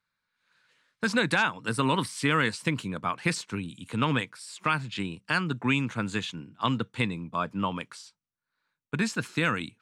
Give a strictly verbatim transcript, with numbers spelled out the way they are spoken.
There's no doubt there's a lot of serious thinking about history, economics, strategy, and the green transition underpinning Bidenomics. But is the theory